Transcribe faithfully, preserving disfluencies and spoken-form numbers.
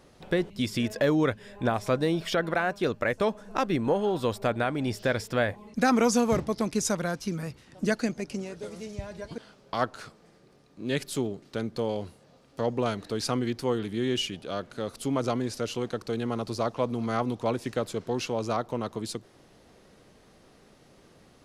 päť tisíc eur. Následne ich však vrátil preto, aby mohol zostať na ministerstve. Dám rozhovor potom, keď sa vrátime. Ďakujem pekne. Dovidenia. Ďakujem. Ak nechcú tento problém, ktorý sami vytvorili, vyriešiť, ak chcú mať za ministra človeka, ktorý nemá na to základnú mravnú kvalifikáciu a porušoval zákon ako vysoký